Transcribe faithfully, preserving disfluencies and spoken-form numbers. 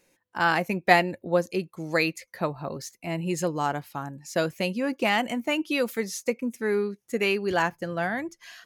Uh, I think Ben was a great co-host, and he's a lot of fun. So thank you again. And thank you for sticking through today. We laughed and learned.